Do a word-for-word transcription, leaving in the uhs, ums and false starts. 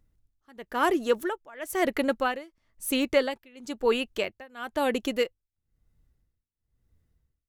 அந்த கார் எவ்ளோ பழசா இருக்குன்னு பாரு. சீட் எல்லாம் கிழிஞ்சு போய் கெட்ட நாத்தம் அடிக்குது.